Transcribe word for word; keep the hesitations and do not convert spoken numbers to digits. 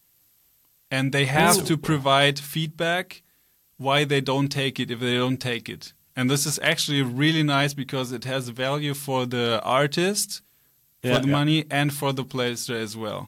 And they have Ooh. to provide feedback why they don't take it if they don't take it. And this is actually really nice because it has value for the artist, yeah, for the yeah. money, and for the player as well.